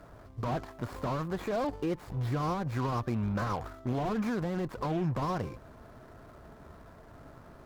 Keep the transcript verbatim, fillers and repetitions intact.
But the star of the show? Its jaw-dropping mouth, larger than its own body.